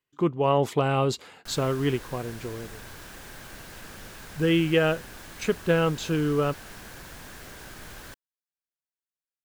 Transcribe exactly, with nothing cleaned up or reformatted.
good wildflowers, so really quite enjoyable. The uh, trip down to uh,